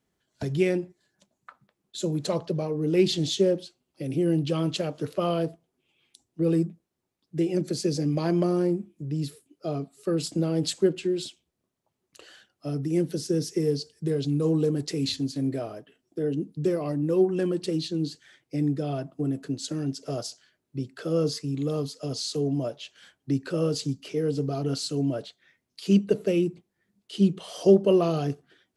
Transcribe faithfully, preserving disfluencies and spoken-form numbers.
Again, so we talked about relationships, and here in John chapter five, really the emphasis in my mind, these uh, first nine scriptures, uh, the emphasis is there's no limitations in God. There's, there are no limitations in God when it concerns us, because he loves us so much, because he cares about us so much. Keep the faith, keep hope alive,